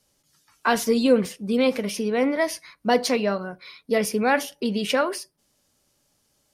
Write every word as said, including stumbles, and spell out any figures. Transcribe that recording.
Els dilluns, dimecres i divendres vaig a ioga i els dimarts i dijous